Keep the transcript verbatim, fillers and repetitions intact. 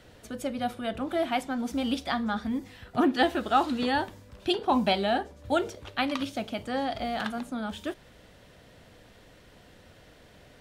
Jetzt wird es ja wieder früher dunkel, heißt man muss mehr Licht anmachen. Und dafür brauchen wir Ping-Pong-Bälle und eine Lichterkette, äh, ansonsten nur noch Stift.